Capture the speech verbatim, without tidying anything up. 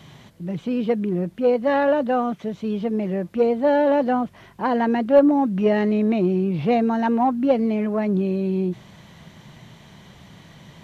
Ben, si j'ai mis le pied à la danse, si je mets le pied à la danse, à la main de mon bien-aimé, j'ai mon amant bien éloigné.